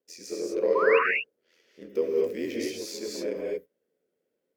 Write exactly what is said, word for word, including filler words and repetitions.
precisa da droga. Então não veja se você não é